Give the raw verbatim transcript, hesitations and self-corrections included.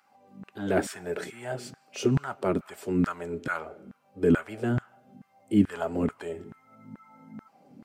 Las energías son una parte fundamental de la vida y de la muerte.